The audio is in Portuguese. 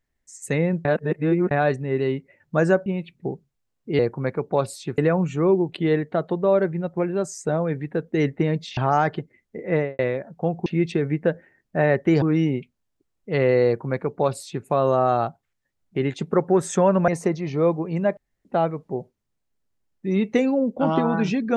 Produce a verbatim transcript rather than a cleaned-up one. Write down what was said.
cem mil reais nele aí. Mas é o seguinte, pô. É, como é que eu posso te... Ele é um jogo que ele tá toda hora vindo atualização, evita ter, ele tem anti-hack, é, com cheat, evita é, ter ruim, é, como é que eu posso te falar? Ele te proporciona uma experiência de jogo inacreditável, pô. E tem um conteúdo Ah, gigante